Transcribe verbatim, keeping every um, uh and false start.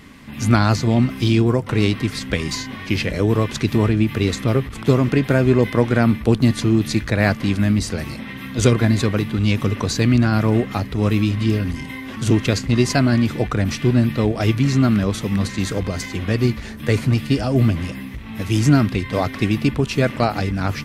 s názvom Euro Creative Space, čiže Európsky tvorivý priestor, v ktorom pripravilo program podnecujúci kreatívne myslenie. Zorganizovali tu niekoľko seminárov a tvorivých dielní. Zúčastnili sa na nich okrem študentov aj významné osobnosti z oblasti vedy, techniky a umenia. Význam tejto aktivity počiarkla aj návšteva